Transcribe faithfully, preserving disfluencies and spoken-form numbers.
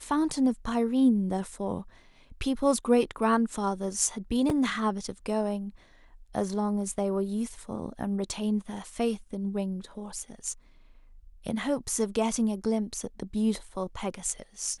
Fountain of Pirene, therefore, people's great-grandfathers had been in the habit of going, as long as they were youthful and retained their faith in winged horses, in hopes of getting a glimpse at the beautiful Pegasus.